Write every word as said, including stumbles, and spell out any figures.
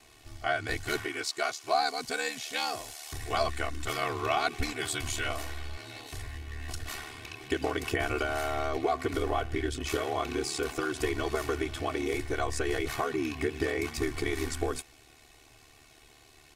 And they could be discussed live on today's show. Welcome to the Rod Peterson Show. Good morning, Canada. Welcome to the Rod Peterson Show on this uh, Thursday, November the twenty-eighth. And I'll say a hearty good day to Canadian sports